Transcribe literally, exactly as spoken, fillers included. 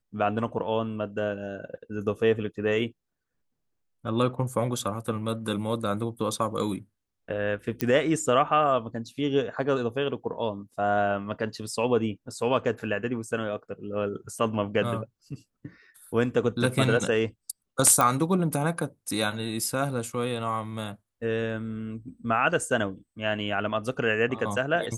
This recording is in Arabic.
بيبقى عندنا قرآن مادة إضافية في الابتدائي. الله يكون في عونكم صراحة، المادة المواد عندكم بتبقى صعبة قوي. آه، في ابتدائي الصراحة ما كانش فيه غير- حاجة إضافية غير القرآن، فما كانش بالصعوبة دي. الصعوبة كانت في الإعدادي والثانوي أكتر، اللي هو الصدمة بجد اه. بقى. وأنت كنت في لكن مدرسة إيه؟ بس عندكم الامتحانات كانت يعني سهلة شوية نوعا ما. أم، ما عدا الثانوي، يعني على ما أتذكر الإعدادي كانت اه. سهلة.